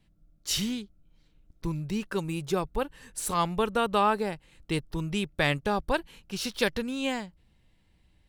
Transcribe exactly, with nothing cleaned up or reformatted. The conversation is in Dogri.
छी, तुं'दी कमीजा उप्पर सांभर दा दाग ऐ ते तुं'दी पैंटा पर किश चटनी ऐ।